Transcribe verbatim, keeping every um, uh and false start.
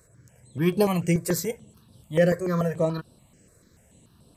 వీటిని మనం థింక్ చేసి ఏ రకంగా మనది కాంగ్రెస్